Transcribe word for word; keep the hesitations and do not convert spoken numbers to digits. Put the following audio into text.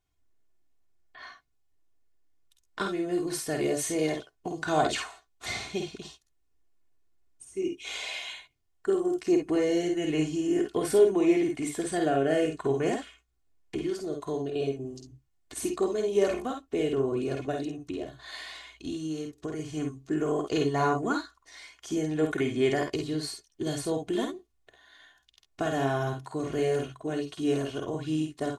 A mí me gustaría ser un caballo. Sí, como que pueden elegir o son muy elitistas a la hora de comer. Ellos no comen, sí comen hierba, pero hierba limpia. Y, por ejemplo, el agua, quien lo creyera, ellos la soplan para correr cualquier hojita,